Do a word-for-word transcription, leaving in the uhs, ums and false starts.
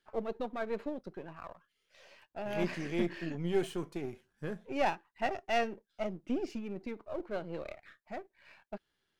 om het nog maar weer vol te kunnen houden. Uh, Retiré pour mieux sauter. Hè? Ja, hè? En, en die zie je natuurlijk ook wel heel erg. Hè?